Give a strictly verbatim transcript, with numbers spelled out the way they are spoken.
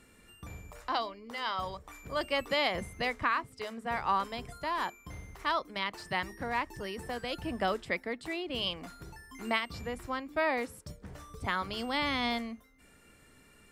Oh no, look at this. Their costumes are all mixed up. Help match them correctly so they can go trick-or-treating. Match this one first. Tell me when.